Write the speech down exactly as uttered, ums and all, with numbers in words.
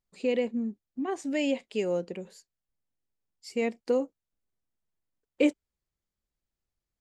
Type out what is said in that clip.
mujeres m- más bellas que otros, ¿cierto? Es-